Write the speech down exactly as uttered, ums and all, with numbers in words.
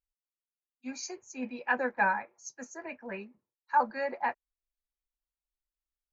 You should see the other guy, specifically, how good at